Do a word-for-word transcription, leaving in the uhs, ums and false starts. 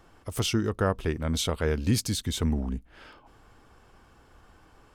at forsøge at gøre planerne så realistiske som muligt.